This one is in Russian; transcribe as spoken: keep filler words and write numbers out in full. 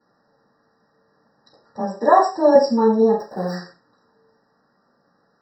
Поздравствовать монетку.